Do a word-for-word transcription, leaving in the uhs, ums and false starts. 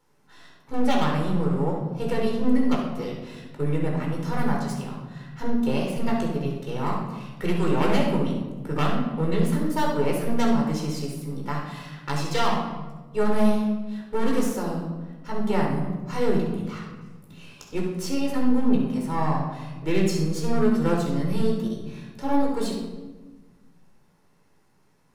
혼자만의 힘으로 해결이 힘든 것들 볼륨에 많이 털어놔주세요. 함께 생각해 드릴게요. 그리고 연애 고민, 그건 오늘 삼, 사 부에 상담 받으실 수 있습니다. 아시죠? 연애 모르겠어요. 함께하는 화요일입니다. 육칠삼공님께서 늘 진심으로 들어주는 헤이디, 털어놓고 싶